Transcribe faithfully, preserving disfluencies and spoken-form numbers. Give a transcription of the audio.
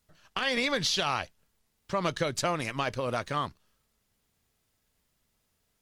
I ain't even shy. Promo code Tony at my pillow dot com.